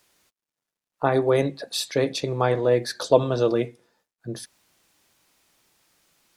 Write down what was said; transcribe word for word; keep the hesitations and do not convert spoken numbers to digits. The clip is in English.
I went stretching my legs clumsily and